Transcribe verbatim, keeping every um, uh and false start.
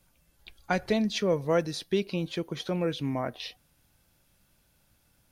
I tend to avoid speaking to customers much.